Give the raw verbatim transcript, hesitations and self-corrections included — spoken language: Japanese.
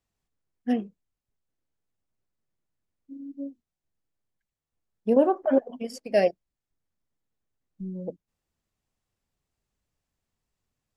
はい。ヨーロッパの旧市街、うん